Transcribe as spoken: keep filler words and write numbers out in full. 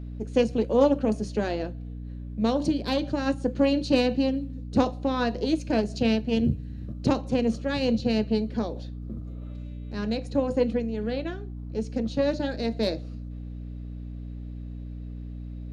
successfully all across Australia. Multi-A-class Supreme Champion, top five East Coast Champion, top ten Australian Champion colt. Our next horse entering the arena is Concerto F F.